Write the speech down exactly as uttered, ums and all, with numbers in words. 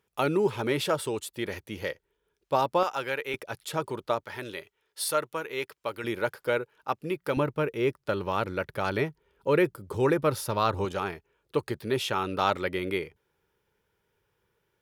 انو ہمیشہ سوچتی رہتی ہے، پاپا اگر ایک اچھا کرتا پہن لیں، سر پر ایک پگڑی رکھ کر اپنی کمر پر ایک تلوار لٹکا لیں اور ایک گھوڑے پر سوار ہو جائیں تو کتنے شاندار لگیں گے۔